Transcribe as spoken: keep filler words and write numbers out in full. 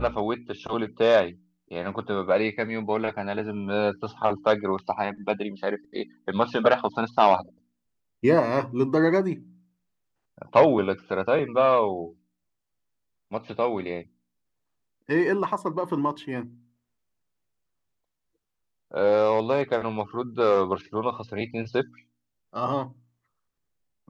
انا فوتت الشغل بتاعي. يعني انا كنت بقى لي كام يوم بقول لك انا لازم آه، تصحى الفجر والصحيان بدري مش عارف ايه. الماتش امبارح خلصان الساعه واحدة. ياه، للدرجه دي؟ طول اكسترا تايم بقى، وماتش طول يعني. ايه ايه اللي حصل بقى في الماتش يعني؟ أه والله كانوا المفروض آه، برشلونه خسرانين اتنين صفر. اها.